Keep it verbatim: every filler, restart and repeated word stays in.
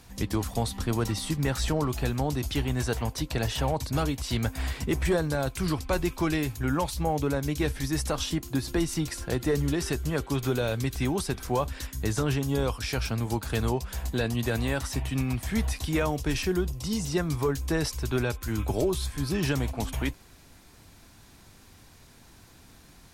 Météo France prévoit des submersions localement des Pyrénées-Atlantiques à la Charente-Maritime. Et puis elle n'a toujours pas décollé. Le lancement de la méga fusée Starship de SpaceX a été annulé cette nuit à cause de la météo cette fois. Les ingénieurs cherchent un nouveau créneau. La nuit dernière, c'est une fuite qui a empêché le dixième vol test de la plus grosse fusée jamais construite.